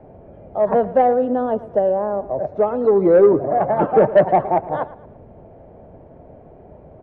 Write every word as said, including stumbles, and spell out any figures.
Of a very nice day out. I'll strangle you.